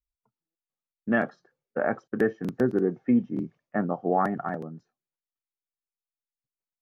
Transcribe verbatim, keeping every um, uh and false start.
Next, the expedition visited Fiji and the Hawaiian Islands.